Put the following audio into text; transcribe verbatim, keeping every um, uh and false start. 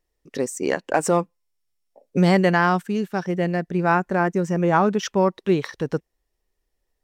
interessiert. Also wir haben dann auch vielfach in den Privatradios haben wir auch über Sport berichtet.